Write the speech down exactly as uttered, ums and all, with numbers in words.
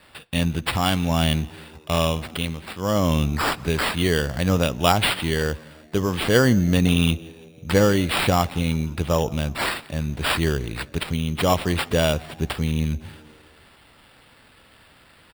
and the timeline of Game of Thrones this year. I know that last year there were very many very shocking developments in the series, between Joffrey's death, between